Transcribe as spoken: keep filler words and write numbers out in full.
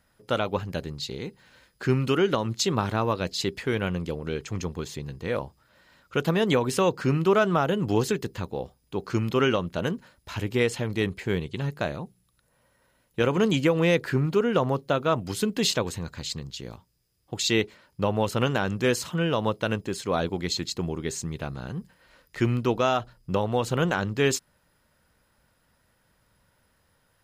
다라고 한다든지 금도를 넘지 마라와 같이 표현하는 경우를 종종 볼 수 있는데요. 그렇다면 여기서 금도란 말은 무엇을 뜻하고 또 금도를 넘다는 바르게 사용된 표현이긴 할까요? 여러분은 이 경우에 금도를 넘었다가 무슨 뜻이라고 생각하시는지요? 혹시 넘어서는 안 될 선을 넘었다는 뜻으로 알고 계실지도 모르겠습니다만 금도가 넘어서는 안 될